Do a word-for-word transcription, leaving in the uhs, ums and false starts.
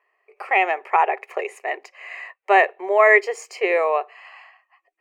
cram in product placement, but more just to